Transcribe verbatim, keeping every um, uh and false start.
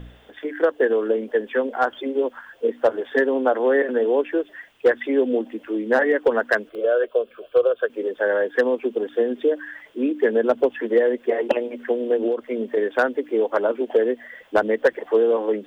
cifra, pero la intención ha sido establecer una rueda de negocios que ha sido multitudinaria con la cantidad de constructoras a quienes agradecemos su presencia y tener la posibilidad de que hayan hecho un networking interesante que ojalá supere la meta que fue de los